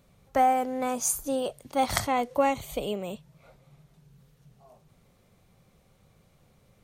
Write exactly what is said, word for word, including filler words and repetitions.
Be nes di ddechrau gwerthu i mi?